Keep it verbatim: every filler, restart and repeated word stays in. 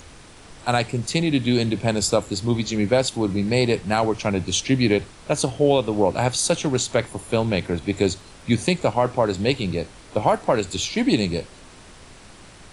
and I continue to do independent stuff. This movie, Jimmy Vesperwood, we made it. Now we're trying to distribute it. That's a whole other world. I have such a respect for filmmakers because you think the hard part is making it. The hard part is distributing it.